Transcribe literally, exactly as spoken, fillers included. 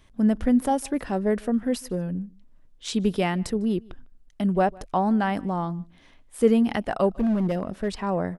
When the princess recovered from her swoon, she began to weep, and wept all night long, sitting at the open window of her tower.